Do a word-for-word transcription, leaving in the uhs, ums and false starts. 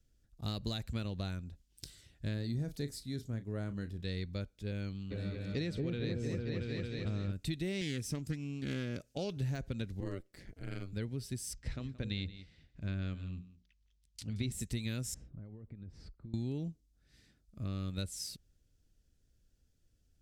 uh, black metal band. Uh, you have to excuse my grammar today, but um, it is what it is. Uh, today, something uh, odd happened at work. Um, there was this company um, visiting us. I work in a school. Uh, that's